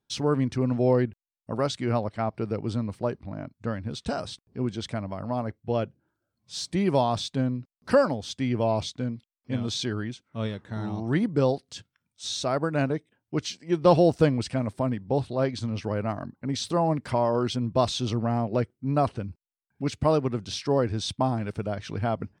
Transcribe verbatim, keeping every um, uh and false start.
swerving to avoid a rescue helicopter that was in the flight plan during his test. It was just kind of ironic. But Steve Austin, Colonel Steve Austin in yeah. the series, oh yeah, Colonel, rebuilt cybernetic, which the whole thing was kind of funny, both legs and his right arm. And he's throwing cars and buses around like nothing, which probably would have destroyed his spine if it actually happened.